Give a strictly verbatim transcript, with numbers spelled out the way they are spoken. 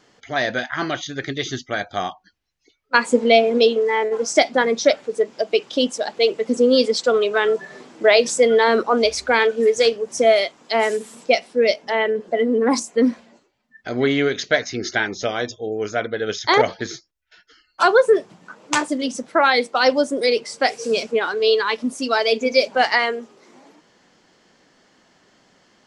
player, but how much do the conditions play a part? Massively. I mean, um, the step down in trip was a, a big key to it, I think, because he needs a strongly run race, and um, on this ground he was able to um, get through it um, better than the rest of them. And were you expecting stand side, or was that a bit of a surprise? Um, I wasn't massively surprised, but I wasn't really expecting it, if you know what I mean. I can see why they did it, but um,